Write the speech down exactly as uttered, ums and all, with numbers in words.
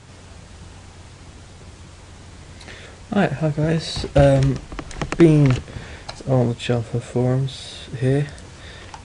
Alright, hi guys, um, been on the Chelford forums here,